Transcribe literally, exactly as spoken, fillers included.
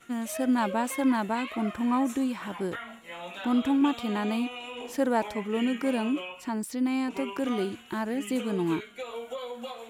सोरनाबा सोरनाबा गन्थङाव दै हाबो। गन्थं माथेनानै सोरबा थब्ल'नो गोरों, सानस्रिनायाथ' गोरलै आरो जेबो नङा।